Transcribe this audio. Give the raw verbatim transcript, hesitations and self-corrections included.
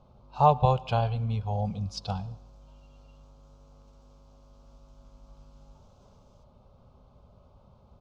How about driving me home in style?